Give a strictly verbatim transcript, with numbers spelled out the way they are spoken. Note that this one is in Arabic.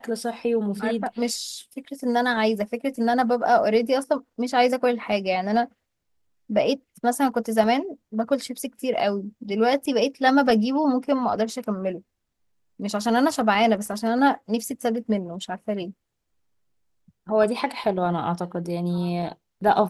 اكل صحي ومفيد. عارفة، مش فكرة ان انا عايزة، فكرة ان انا ببقى اوريدي اصلا مش عايزة كل حاجة. يعني انا بقيت مثلا كنت زمان باكل شيبسي كتير قوي، دلوقتي بقيت لما بجيبه ممكن ما اقدرش اكمله، مش عشان انا شبعانة بس عشان انا نفسي اتثبت منه، مش عارفة ليه. هو دي حاجة حلوة أنا أعتقد يعني، ده